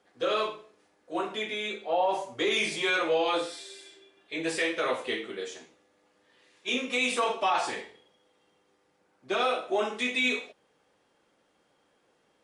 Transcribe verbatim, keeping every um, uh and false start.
The quantity of base year was in the center of calculation. In case of passe, the quantity